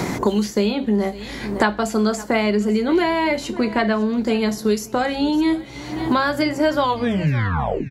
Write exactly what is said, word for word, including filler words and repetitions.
como sempre, né, tá passando as férias ali no México e cada um tem a sua historinha, mas eles resolvem